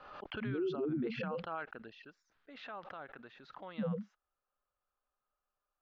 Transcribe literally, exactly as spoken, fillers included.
Oturuyoruz abi. beş altı arkadaşız. beş altı arkadaşız. Konyaaltı